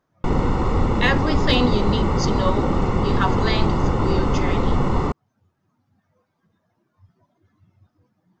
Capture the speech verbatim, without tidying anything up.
Everything you need to know, you have learned through your journey.